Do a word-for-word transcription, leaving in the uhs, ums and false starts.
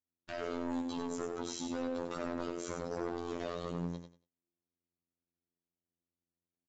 I'm waiting for Lucio to come back from Holy Island.